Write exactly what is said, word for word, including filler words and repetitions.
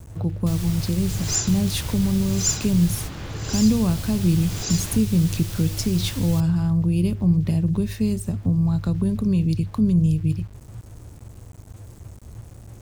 gwa Bungyereza Magic Commonwealth Games kandi owakabiri ni Stephen Kiprotich owahangwire omudaari gw'efeeza omu mwaka gw'enkumi ibiri ikumi n'ibiri.